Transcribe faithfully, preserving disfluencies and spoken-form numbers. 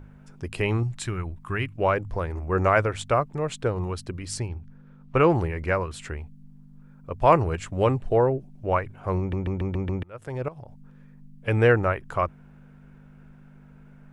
They came to a great wide plain where neither stock nor stone was to be seen, but only a gallows tree, upon which one poor wight hung nothing at all, and their knight caught